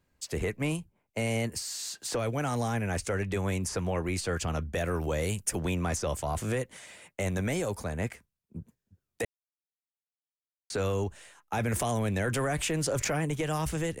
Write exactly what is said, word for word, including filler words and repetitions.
to hit me. And so I went online and I started doing some more research on a better way to wean myself off of it. And the Mayo Clinic, they, so I've been following their directions of trying to get off of it.